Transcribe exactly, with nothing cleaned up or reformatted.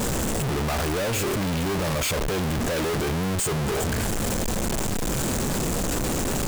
Le mariage eut lieu dans la chapelle du palais de Nymphenburg.